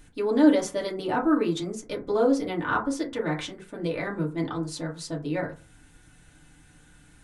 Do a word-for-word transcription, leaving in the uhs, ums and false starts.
You will notice that in the upper regions, it blows in an opposite direction from the air movement on the surface of the Earth.